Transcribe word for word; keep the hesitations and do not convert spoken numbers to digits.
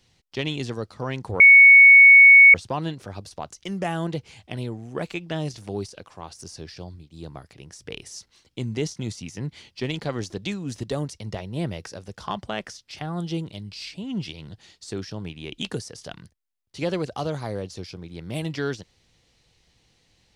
Jenny is a recurring correspondent for HubSpot's Inbound and a recognized voice across the social media marketing space. In this new season, Jenny covers the do's, the don'ts, and dynamics of the complex, challenging, and changing social media ecosystem. Together with other higher ed social media managers